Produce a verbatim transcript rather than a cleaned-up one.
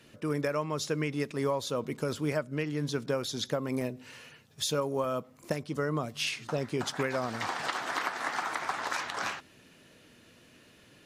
Doing that almost immediately also because we have millions of doses coming in. So uh, thank you very much. Thank you. It's a great honor.